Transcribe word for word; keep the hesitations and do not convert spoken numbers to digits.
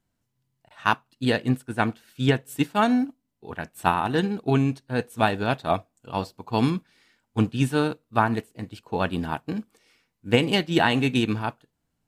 habt ihr insgesamt vier Ziffern oder Zahlen und äh, zwei Wörter rausbekommen. Und diese waren letztendlich Koordinaten. Wenn ihr die eingegeben habt,